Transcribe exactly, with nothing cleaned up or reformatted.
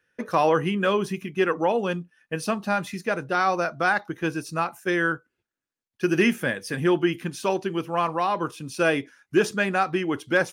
caller, he knows he could get it rolling, and sometimes he's got to dial that back because it's not fair to the defense. And he'll be consulting with Ron Roberts and say, this may not be what's best